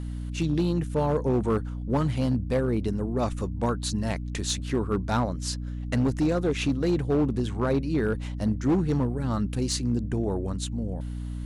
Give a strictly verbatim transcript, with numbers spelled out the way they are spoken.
She leaned far over, one hand buried in the ruff of Bart's neck to secure her balance, and with the other she laid hold of his right ear and drew him around, facing the door once more.